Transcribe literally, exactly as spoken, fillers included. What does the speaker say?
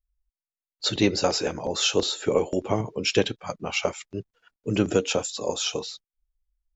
Zudem saß er im Ausschuss für Europa- und Städtepartnerschaften und im Wirtschaftsausschuss.